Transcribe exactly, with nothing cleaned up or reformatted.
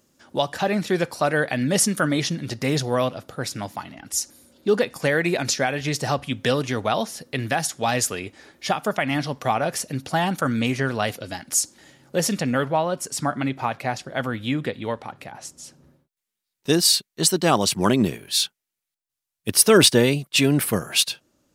while cutting through the clutter and misinformation in today's world of personal finance. You'll get clarity on strategies to help you build your wealth, invest wisely, shop for financial products, and plan for major life events. Listen to NerdWallet's Smart Money Podcast wherever you get your podcasts. This is the Dallas Morning News. It's Thursday, June first.